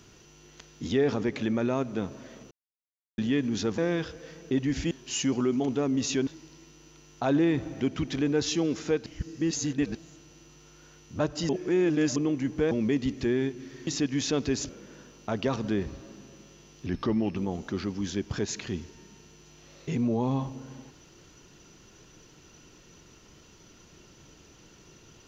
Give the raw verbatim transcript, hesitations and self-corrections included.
Hier, avec les malades, nous avons édifié sur le mandat missionnaire. Allez de toutes les nations, faites mes idées, baptisez et les au nom du Père, ont médité, et du Saint-Esprit, à garder les commandements que je vous ai prescrits. Et moi,